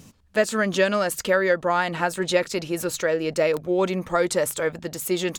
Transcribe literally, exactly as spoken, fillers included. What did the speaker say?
Veteran journalist Kerry O'Brien has rejected his Australia Day award in protest over the decision